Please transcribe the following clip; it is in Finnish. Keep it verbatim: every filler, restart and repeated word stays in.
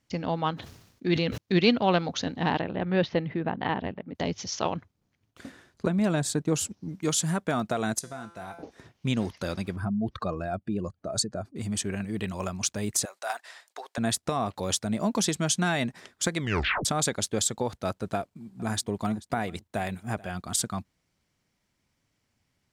sen oman ydin, ydinolemuksen äärelle ja myös sen hyvän äärelle, mitä itsessä on. Tulee mieleen, että jos, jos se häpeä on tällainen, että se vääntää minuutta jotenkin vähän mutkalle ja piilottaa sitä ihmisyyden ydinolemusta itseltään. Puhutte näistä taakoista, niin onko siis myös näin, kun säkin sä asiakastyössä kohtaat tätä lähestulkoon päivittäin häpeän kanssa